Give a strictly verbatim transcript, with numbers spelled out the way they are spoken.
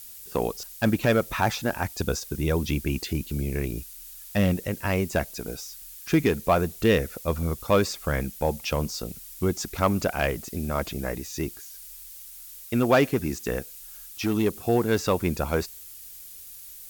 thoughts and became a passionate activist for the L G B T community and an AIDS activist, triggered by the death of her close friend Bob Johnson, who had succumbed to AIDS in nineteen eighty-six. In the wake of his death, Julia poured herself into hosting